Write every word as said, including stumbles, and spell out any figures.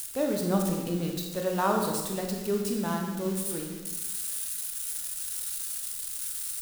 There is nothing in it that allows us to let a guilty man go free.